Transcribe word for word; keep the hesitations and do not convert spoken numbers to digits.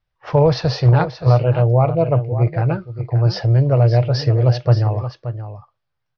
Fou assassinat a la rereguarda republicana a començament de la Guerra Civil espanyola.